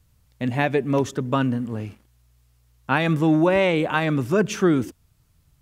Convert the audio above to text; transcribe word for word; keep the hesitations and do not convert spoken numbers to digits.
and have it most abundantly. I am the way, I am the truth,